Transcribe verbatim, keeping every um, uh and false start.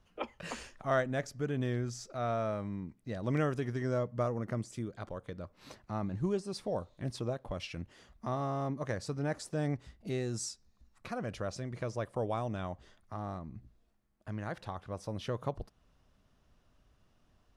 All right, next bit of news. Um, yeah, let me know what you think about it when it comes to Apple Arcade, though. Um, and who is this for? Answer that question. Um, okay, so the next thing is kind of interesting because, like, for a while now, um, I mean, I've talked about this on the show a couple times.